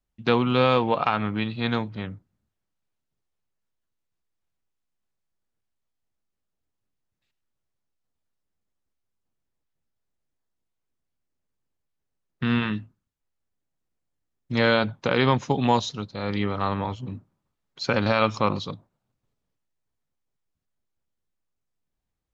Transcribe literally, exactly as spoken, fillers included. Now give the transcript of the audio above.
دولة واقعة ما بين هنا وهنا. امم هي تقريبا فوق مصر تقريبا على ما أظن. سألها لك خالص أهو.